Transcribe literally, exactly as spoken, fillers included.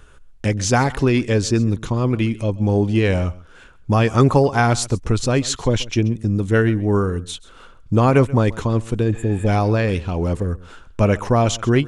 Exactly as in the comedy of Molière, my uncle asked the precise question in the very words, not of my confidential valet, however, but across great